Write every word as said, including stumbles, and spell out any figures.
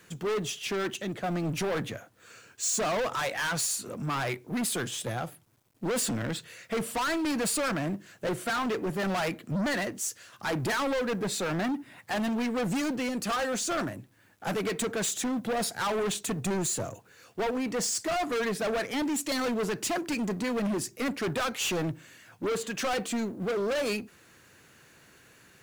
Bridge Church in Cumming, Georgia. So I asked my research staff, listeners, hey, find me the sermon. They found it within like minutes. I downloaded the sermon, and then we reviewed the entire sermon. I think it took us two plus hours to do so. What we discovered is that what Andy Stanley was attempting to do in his introduction was to try to relate